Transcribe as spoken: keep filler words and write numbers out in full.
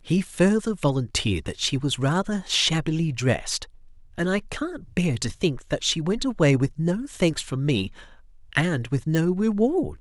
He further volunteered that she was rather shabbily dressed, and I can't bear to think that she went away with no thanks from me and with no reward.